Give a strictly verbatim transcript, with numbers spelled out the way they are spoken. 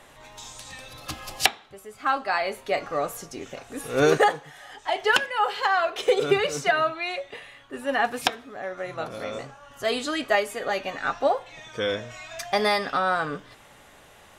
This is how guys get girls to do things. I don't know how. Can you show me? This is an episode from Everybody Loves uh, Raymond. So I usually dice it like an apple. Okay. And then um,